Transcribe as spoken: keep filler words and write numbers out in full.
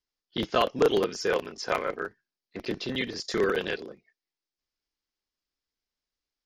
He thought little of his ailments, however, and continued his tour in Italy.